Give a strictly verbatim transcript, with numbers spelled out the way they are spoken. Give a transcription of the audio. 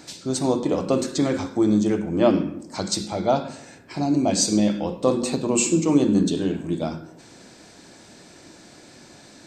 그 성읍들이 어떤 특징을 갖고 있는지를 보면 각 지파가 하나님 말씀에 어떤 태도로 순종했는지를 우리가